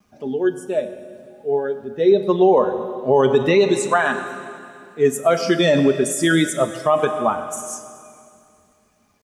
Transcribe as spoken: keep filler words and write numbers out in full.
The Lord's Day, or the Day of the Lord, or the Day of His Wrath, is ushered in with a series of trumpet blasts.